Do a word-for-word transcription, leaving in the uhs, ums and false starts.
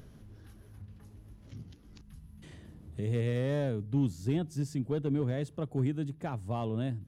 É, duzentos e cinquenta mil reais para corrida de cavalo, né?